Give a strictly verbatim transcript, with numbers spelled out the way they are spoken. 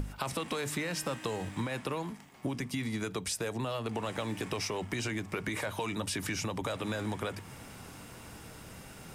Αυτό το ευφιέστατο μέτρο, ούτε και οι ίδιοι δεν το πιστεύουν, αλλά δεν μπορούν να κάνουν και τόσο πίσω, γιατί πρέπει οι χαχόλοι να ψηφίσουν από κάτω Νέα Δημοκρατία.